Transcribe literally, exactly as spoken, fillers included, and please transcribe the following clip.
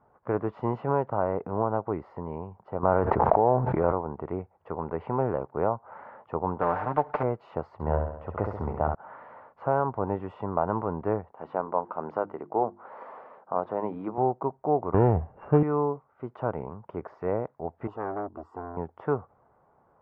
그래도 진심을 다해 응원하고 있으니 제 말을 듣고 여러분들이 조금 더 힘을 내고요. 조금 더 행복해지셨으면 네, 좋겠습니다. 사연 보내주신 많은 분들 다시 한번 감사드리고 어, 저희는 이 부 끝곡으로 네. 소유 피처링 긱스의 오피셜 미싱 유 투